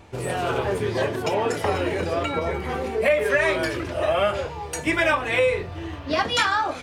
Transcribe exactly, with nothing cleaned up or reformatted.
Hey Frank! Uh? Gib mir noch ein Ale! Ja, mir auch!